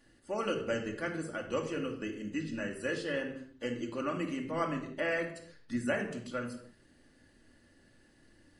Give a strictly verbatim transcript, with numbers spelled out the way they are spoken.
followed by the country's adoption of the Indigenization and Economic Empowerment Act, designed to transform